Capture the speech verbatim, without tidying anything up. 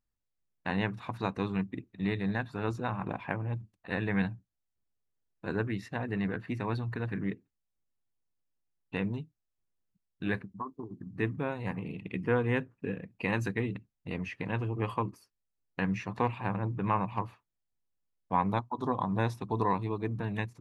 يعني هي بتحافظ على التوازن البيئي. ليه؟ لأنها بتتغذى على حيوانات أقل منها، فده بيساعد إن يبقى فيه توازن كده في البيئة. فاهمني؟ لكن برضه الدبة، يعني الدبة ديت كائنات ذكية، هي مش كائنات غبية خالص، يعني مش يعتبر حيوانات بمعنى الحرف. وعندها قدرة، عندها يا اسطى قدرة رهيبة جدا إنها